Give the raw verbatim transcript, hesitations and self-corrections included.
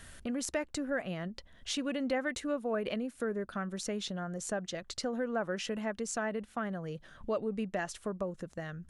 In respect to her aunt, she would endeavour to avoid any further conversation on the subject till her lover should have decided finally what would be best for both of them.